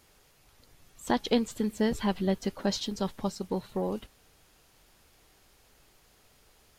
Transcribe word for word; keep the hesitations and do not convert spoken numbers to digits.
Such instances have led to questions of possible fraud.